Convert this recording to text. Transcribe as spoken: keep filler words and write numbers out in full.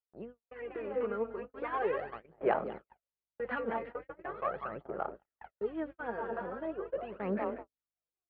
因为对于不能回家的人来讲，对他们来说是非常好的消息了。年夜饭可能在有的地方